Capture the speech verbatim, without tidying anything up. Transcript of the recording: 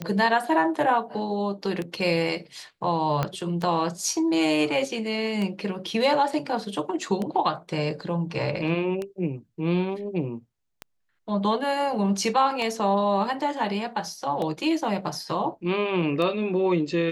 그 나라 사람들하고 또 이렇게 어, 좀 더 친밀해지는 그런 기회가 생겨서 조금 좋은 것 같아. 그런 게. 음, 음. 어, 너는 그럼 지방에서 한 달 살이 해봤어? 어디에서 해봤어? 음, 나는 뭐 이제